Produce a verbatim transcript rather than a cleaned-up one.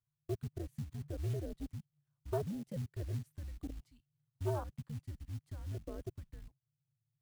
ఒక ప్రసిద్ధ తమిళ రాజుది వర్ణించని కథల స్థలం గురించి ఆ ఆర్టికల్ చదివి చాలా బాధపడ్డాను.